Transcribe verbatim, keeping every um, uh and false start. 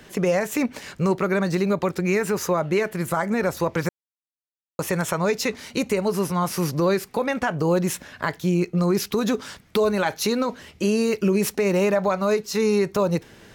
S B S, no programa de língua portuguesa. Eu sou a Beatriz Wagner, a sua apresentadora você nessa noite, e temos os nossos dois comentadores aqui no estúdio, Tony Latino e Luiz Pereira. Boa noite, Tony.